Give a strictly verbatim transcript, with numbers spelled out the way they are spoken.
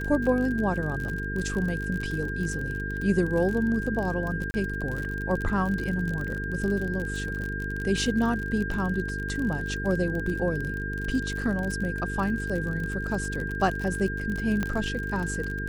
Pour boiling water on them, which will make them peel easily. Either roll them with a bottle on the cakeboard or pound in a mortar with a little loaf sugar. They should not be pounded too much or they will be oily. Peach kernels make a fine flavoring for custard, but as they contain prussic acid,